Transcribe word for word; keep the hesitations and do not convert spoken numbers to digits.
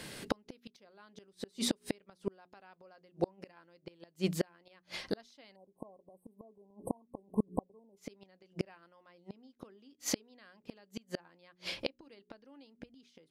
Il pontefice all'Angelus si sofferma sulla parabola del buon grano e della zizzania. La scena, ricorda, si svolge in un campo in cui il padrone semina del grano, ma il nemico lì semina anche la zizzania. Eppure il padrone impedisce